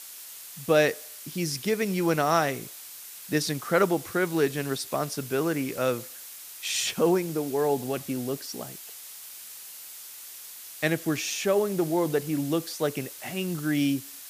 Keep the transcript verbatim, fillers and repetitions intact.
But he's given you and I this incredible privilege and responsibility of showing the world what he looks like. And if we're showing the world that he looks like an angry,